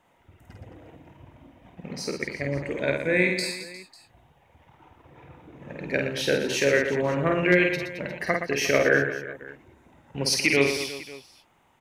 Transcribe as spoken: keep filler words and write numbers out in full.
Set the camera to f eight. I'm gonna set the shutter to one hundred. Cut the shutter. Mosquitoes